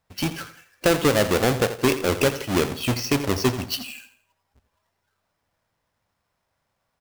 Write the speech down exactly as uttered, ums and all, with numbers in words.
Le titre tentera de remporter un quatrième succès consécutif.